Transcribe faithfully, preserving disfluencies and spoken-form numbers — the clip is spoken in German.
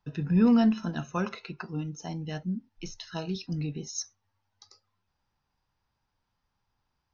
Bemühungen von Erfolg gekrönt sein werden, ist freilich ungewiss.